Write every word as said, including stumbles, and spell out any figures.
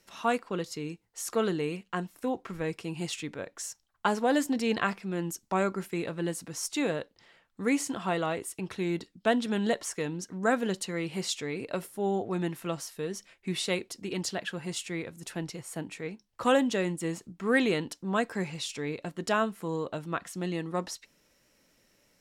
high-quality, scholarly and thought-provoking history books. As well as Nadine Ackerman's biography of Elizabeth Stuart, recent highlights include Benjamin Lipscomb's revelatory history of four women philosophers who shaped the intellectual history of the twentieth century, Colin Jones's brilliant microhistory of the downfall of Maximilian Robespierre,